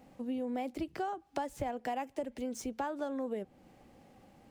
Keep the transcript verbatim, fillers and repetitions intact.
La biomètrica va ser el caràcter principal del novembre.